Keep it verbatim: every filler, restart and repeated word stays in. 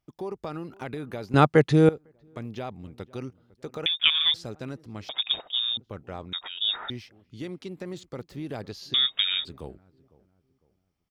کوٚر پنُن اَڈٕ غزنا پٮ۪ٹھٕ پنجاب منتقل تہٕ کٔرٕن سلطنت مشرق پرٛاونٕچ کوٗشش، ییٚمہِ کِنۍ تٔمِس پرتھوی راجس سۭتۍ تنازعہٕ گوٚو۔